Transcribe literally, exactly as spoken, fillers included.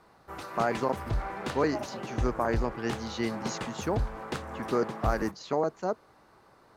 Par exemple, oui, si tu veux par exemple rédiger une discussion, tu peux aller sur WhatsApp,